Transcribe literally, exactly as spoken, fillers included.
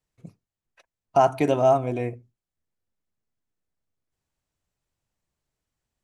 بعد كده بقى اعمل ايه؟